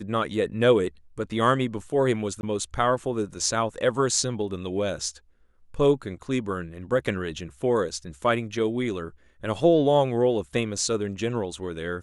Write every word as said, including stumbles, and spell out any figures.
did not yet know it, but the army before him was the most powerful that the South ever assembled in the West. Polk and Cleburne and Breckinridge and Forrest and Fighting Joe Wheeler and a whole long roll of famous Southern generals were there,